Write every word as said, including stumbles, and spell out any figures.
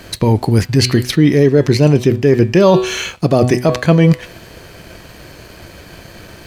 spoke with District three A Representative David Dill about the upcoming